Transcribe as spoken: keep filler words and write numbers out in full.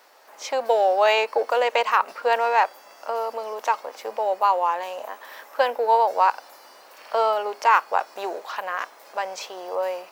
ชื่อโบเว้ยกูก็เลยไปถามเพื่อนว่าแบบเออมึงรู้จักคนชื่อโบเปล่าวะอะไรเงี้ยเพื่อนกูก็บอกว่าเออรู้จักแบบอยู่คณะบัญชีเว้ย